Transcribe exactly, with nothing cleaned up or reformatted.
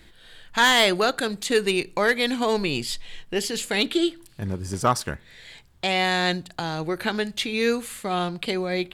Hi, welcome to the Oregon Homies. This is Frankie. And this is Oscar. And uh, we're coming to you from K Y